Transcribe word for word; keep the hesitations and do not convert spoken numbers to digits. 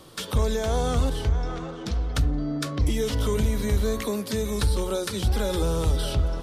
Olhar e eu escolhi viver contigo sobre as estrelas.